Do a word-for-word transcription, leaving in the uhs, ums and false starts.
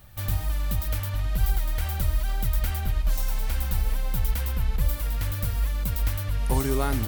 Orioland